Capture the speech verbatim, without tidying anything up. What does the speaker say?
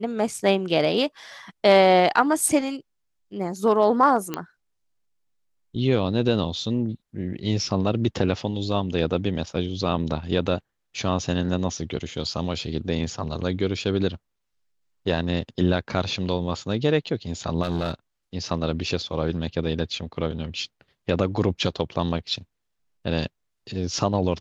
benim mesleğim gereği. Ee, ama senin ne zor olmaz mı? Yo, neden olsun? İnsanlar bir telefon uzağımda ya da bir mesaj uzağımda ya da şu an seninle nasıl görüşüyorsam o şekilde insanlarla görüşebilirim. Yani illa karşımda olmasına gerek yok insanlarla insanlara bir şey sorabilmek ya da iletişim kurabilmek için ya da grupça toplanmak için. Yani e, sanal